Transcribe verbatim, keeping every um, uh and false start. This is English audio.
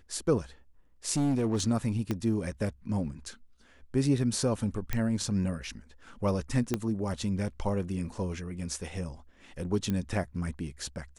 Spilett, seeing there was nothing he could do at that moment, busied himself in preparing some nourishment, while attentively watching that part of the enclosure against the hill at which an attack might be expected.